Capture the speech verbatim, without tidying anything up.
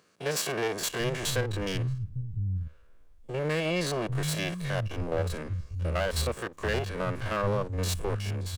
Yesterday the stranger said to me, "You may easily perceive, Captain Walton, that I have suffered great and unparalleled misfortunes.